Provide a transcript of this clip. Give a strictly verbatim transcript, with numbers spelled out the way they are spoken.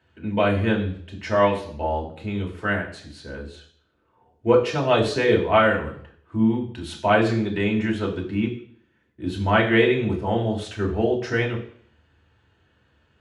Written by him to Charles the Bald, King of France, he says, "What shall I say of Ireland, who, despising the dangers of the deep, is migrating with almost her whole train of